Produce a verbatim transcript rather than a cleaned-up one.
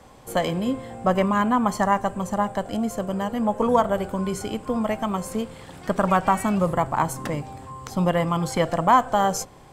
Ini bagaimana masyarakat-masyarakat ini sebenarnya mau keluar dari kondisi itu, mereka masih keterbatasan beberapa aspek. Sumber daya manusia terbatas,